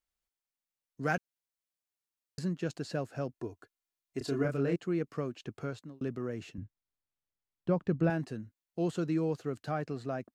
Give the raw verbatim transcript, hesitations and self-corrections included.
Radical isn't just a self-help book. It's a revelatory approach to personal liberation. Doctor Blanton, also the author of titles like